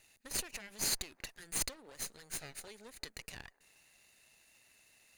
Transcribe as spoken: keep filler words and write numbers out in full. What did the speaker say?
Mister Jarvis stooped, and still whistling softly, lifted the cat.